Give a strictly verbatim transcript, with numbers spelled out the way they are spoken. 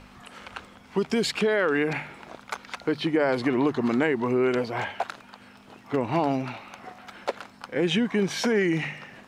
with this carrier, let you guys get a look at my neighborhood as I go home. As you can see,